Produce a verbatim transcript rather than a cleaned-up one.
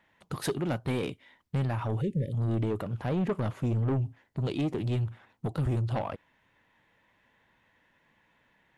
thực sự rất là tệ, nên là hầu hết mọi người đều cảm thấy rất là phiền luôn. Tôi nghĩ tự nhiên một cái huyền thoại